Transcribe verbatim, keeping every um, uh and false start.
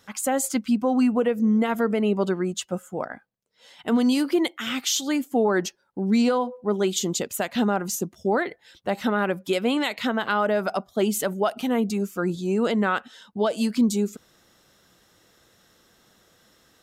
access to people we would have never been able to reach before. And when you can actually forge real relationships that come out of support, that come out of giving, that come out of a place of what can I do for you and not what you can do for